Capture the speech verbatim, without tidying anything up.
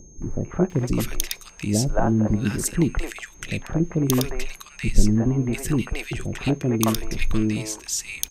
Like faculty, that individual click. Like faculty, it's an individual click. Like faculty, click on these the same.